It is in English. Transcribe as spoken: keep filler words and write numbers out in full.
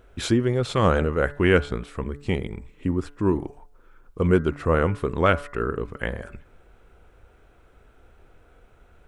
Receiving a sign of acquiescence from the king, he withdrew, amid the triumphant laughter of Anne.